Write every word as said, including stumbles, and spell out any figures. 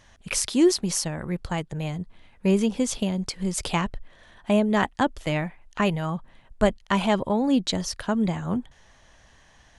"Excuse me, sir," replied the man, raising his hand to his cap. "I am not up there, I know, but I have only just come down."